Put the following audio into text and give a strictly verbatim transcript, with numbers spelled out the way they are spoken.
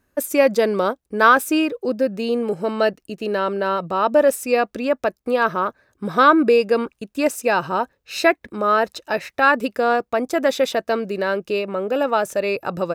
तस्य जन्म नासिर् उद् दीन् मुहम्मद् इति नाम्ना बाबरस्य प्रियपत्न्याः म्हाम् बेगम् इत्यस्याः षट् मार्च् अष्टाधिक पञ्चदशशतं दिनाङ्के मङ्गलवासरे अभवत्।